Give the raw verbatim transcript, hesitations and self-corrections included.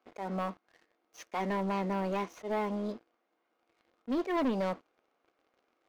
とも束の間の安らぎ、緑の